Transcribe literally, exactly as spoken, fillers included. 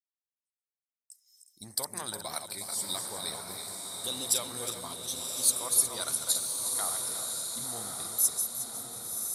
Intorno alle barche, sull'acqua verde, galleggiavano erbaggi, discorsi di aranci, carte, immondezze.